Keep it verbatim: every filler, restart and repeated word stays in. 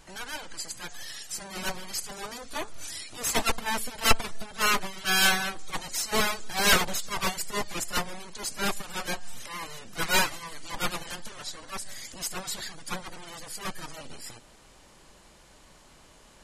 nada, lo que se está señalando en este momento, y se va a producir la apertura de una conexión a Obispo Este, que hasta el momento está cerrada eh, para eh, llevar adelante las obras y estamos ejecutando, como les decía, cada inicio.